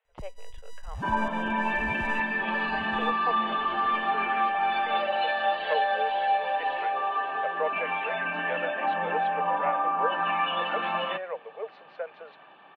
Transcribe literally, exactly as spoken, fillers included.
taken into account. A project bringing together experts from around the world and hosted here on the Wilson Centre's